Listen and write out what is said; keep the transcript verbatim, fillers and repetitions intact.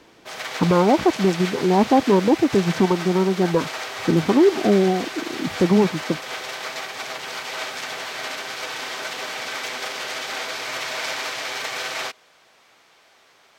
המערכת לאט לאט מאמצת איזשהו מנגנון הגנה, ולפעמים הוא הסתגרות.